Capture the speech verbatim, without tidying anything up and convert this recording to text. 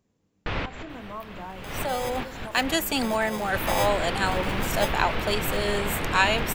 So I'm just seeing more and more fall and Halloween stuff out places. I've